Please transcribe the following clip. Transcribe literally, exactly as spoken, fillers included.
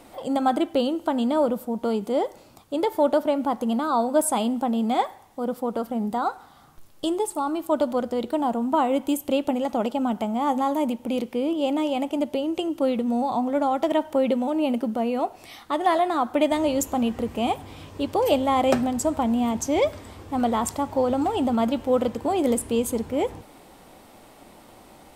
இந்த மாதிரி பெயிண்ட் பண்ணின ஒரு ஃபோட்டோ இது. இந்த ஃபோட்டோ ஃப்ரேம் பார்த்திங்கன்னா அவங்க சைன் பண்ணின ஒரு ஃபோட்டோ ஃப்ரேம் தான். இந்த சுவாமி ஃபோட்டோ பொறுத்த வரைக்கும் நான் ரொம்ப அழுத்தி ஸ்ப்ரே பண்ணிலாம் துடைக்க மாட்டேங்க. அதனால தான் இது இப்படி இருக்குது. ஏன்னா எனக்கு இந்த பெயிண்டிங் போயிடுமோ, அவங்களோட ஆட்டோகிராஃப் போயிடுமோன்னு எனக்கு பயம். அதனால நான் அப்படி தாங்க யூஸ் பண்ணிகிட்ருக்கேன். இப்போது எல்லா அரேஞ்ச்மெண்ட்ஸும் பண்ணியாச்சு. நம்ம லாஸ்ட்டாக கோலமும் இந்த மாதிரி போடுறதுக்கும் இதில் ஸ்பேஸ் இருக்குது.